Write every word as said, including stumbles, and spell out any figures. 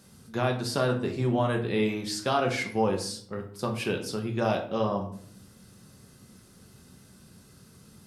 guy decided that he wanted a Scottish voice or some shit, so he got um